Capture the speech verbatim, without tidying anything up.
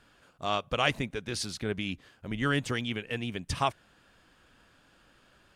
Uh, but I think that this is going to be, I mean, you're entering even an even tough